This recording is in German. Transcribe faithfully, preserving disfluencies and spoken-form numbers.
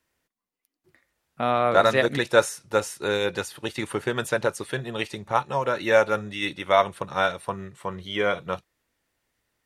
Äh, da dann wirklich das, das, äh, das richtige Fulfillment Center zu finden, den richtigen Partner oder eher dann die, die Waren von, von, von hier nach